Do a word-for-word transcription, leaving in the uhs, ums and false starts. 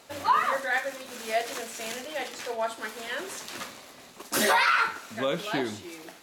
When you're driving me to the edge of insanity, I just go wash my hands. Bless, Bless you. you.